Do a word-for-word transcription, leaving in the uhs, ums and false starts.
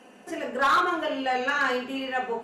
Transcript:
சில கிராமங்கள்ல எல்லாம் இன்டீரியரா